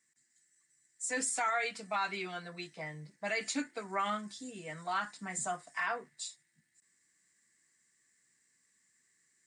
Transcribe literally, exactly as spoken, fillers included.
So sorry to bother you on the weekend, but I took the wrong key and locked myself out.